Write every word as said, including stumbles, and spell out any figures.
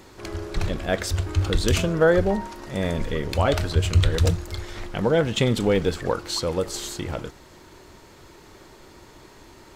an X position variable and a Y position variable. And we're going to have to change the way this works. So let's see how to